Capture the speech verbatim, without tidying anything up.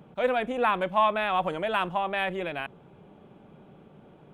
เฮ้ยทำไมพี่ลามไปพ่อแม่วะผมยังไม่ลามพ่อแม่พี่เลยนะ